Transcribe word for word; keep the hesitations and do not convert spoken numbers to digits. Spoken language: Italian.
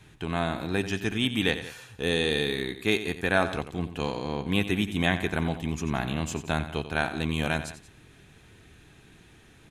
una legge terribile eh, che peraltro appunto miete vittime anche tra molti musulmani, non soltanto tra le minoranze